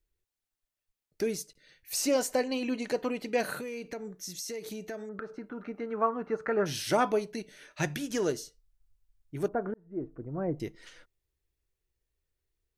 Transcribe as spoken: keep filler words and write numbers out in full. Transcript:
То есть все остальные люди, которые тебя хей, там всякие там проститутки, тебя не волнуют, тебе сказали жаба, и ты обиделась. И вот так же здесь, понимаете?